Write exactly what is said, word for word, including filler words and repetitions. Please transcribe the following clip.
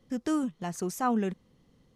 Thứ tư là số sau lớn